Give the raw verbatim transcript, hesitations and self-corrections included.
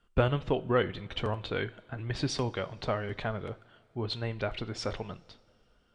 Burnhamthorpe Road in Toronto and Mississauga, Ontario, Canada was named after this settlement.